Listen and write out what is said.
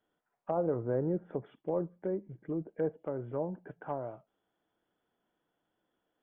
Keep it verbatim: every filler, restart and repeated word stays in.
Other venues of Sports Day include Esparçon Katara.